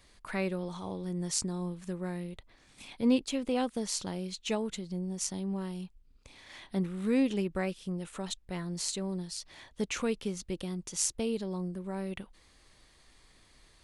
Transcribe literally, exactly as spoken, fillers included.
cradle hole in the snow of the road, and each of the other sleighs jolted in the same way. And rudely breaking the frost-bound stillness, the troikas began to speed along the road.